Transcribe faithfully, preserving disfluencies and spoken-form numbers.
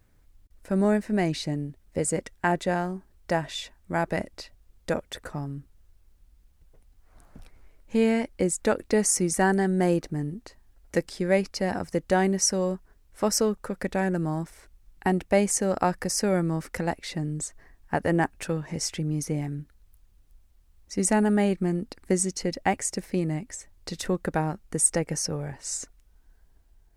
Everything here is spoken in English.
For more information, visit agile dash rabbit dot com. Here is Doctor Susanna Maidment, the curator of the dinosaur, fossil crocodilomorph, and basal archosauromorph collections at the Natural History Museum. Susanna Maidment visited Exeter Phoenix to talk about the Stegosaurus.